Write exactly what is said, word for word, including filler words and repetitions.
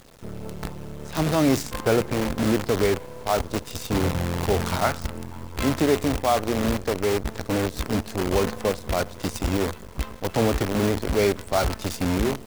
Samsung is developing millimeter wave five G T C U for cars, integrating five G millimeter wave technology into world first five G T C U, automotive millimeter wave five G T C U,